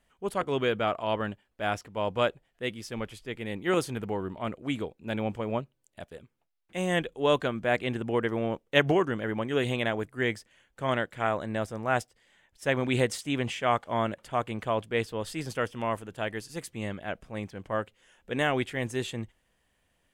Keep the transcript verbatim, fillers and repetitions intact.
We'll talk a little bit about Auburn basketball, but thank you so much for sticking in. You're listening to The Boardroom on Weagle ninety-one point one F M. And welcome back into the board, everyone, uh, boardroom, everyone. You're really hanging out with Griggs, Connor, Kyle, and Nelson. Last segment, we had Steven Schock on talking college baseball. Season starts tomorrow for the Tigers at six p.m. at Plainsman Park. But now we transition